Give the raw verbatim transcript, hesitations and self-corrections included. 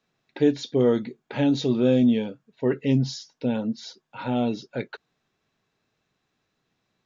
Pittsburgh, Pennsylvania, for instance, has a